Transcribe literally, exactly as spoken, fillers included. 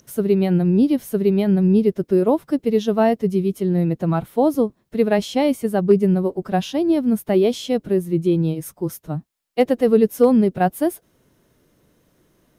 В современном мире В современном мире татуировка переживает удивительную метаморфозу, превращаясь из обыденного украшения в настоящее произведение искусства. Этот эволюционный процесс